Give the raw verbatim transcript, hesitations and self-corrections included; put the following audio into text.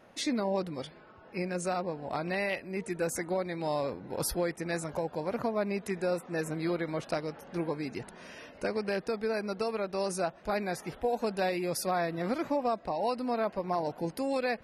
Išli na odmor i na zabavu, a ne niti da se gonimo osvojiti ne znam koliko vrhova, niti da ne znam jurimo šta god drugo vidjeti. Tako da je to bila jedna dobra doza planinarskih pohoda i osvajanja vrhova, pa odmora, pa malo kulture.